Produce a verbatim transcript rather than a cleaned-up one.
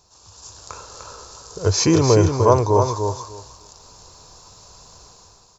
фильмы ван гог